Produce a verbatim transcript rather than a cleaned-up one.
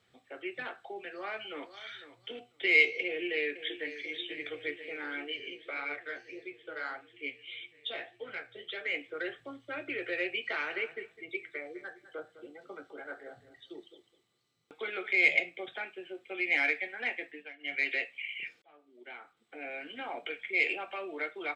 come lo hanno tutte eh, le presenti studi professionali, i bar, i ristoranti, cioè un atteggiamento responsabile per evitare che si ricrei una situazione come quella che abbiamo vissuto. Quello che è importante sottolineare è che non è che bisogna avere paura, eh, no, perché la paura tu la